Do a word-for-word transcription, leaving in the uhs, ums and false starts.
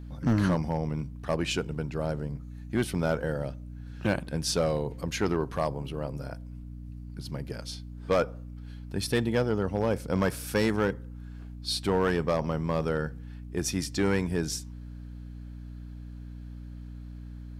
mm-hmm. come home and probably shouldn't have been driving. He was from that era. Right. And so I'm sure there were problems around that, is my guess. But they stayed together their whole life. And my favorite story about my mother is he's doing his